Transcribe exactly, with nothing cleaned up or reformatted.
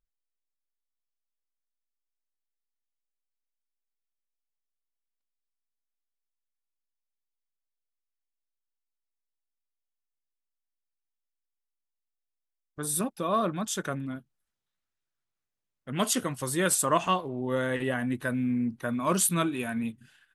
بالظبط. اه الماتش كان الماتش كان فظيع الصراحة، ويعني كان كان أرسنال يعني